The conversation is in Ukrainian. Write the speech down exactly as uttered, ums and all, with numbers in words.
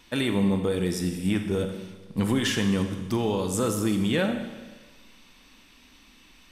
На лівому березі від Вишеньок до Зазим'я.